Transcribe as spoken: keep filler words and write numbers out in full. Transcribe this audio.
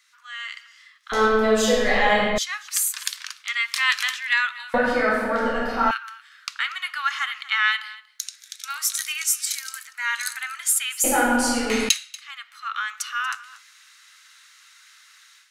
Um, no sugar added chips, and I've got measured out over here a fourth of a cup. I'm going to go ahead and add most of these to the batter, but I'm going to save some to kind of put on top.